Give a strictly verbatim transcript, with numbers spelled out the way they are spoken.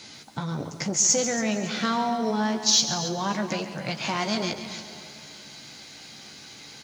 um, considering how much uh, water vapor it had in it,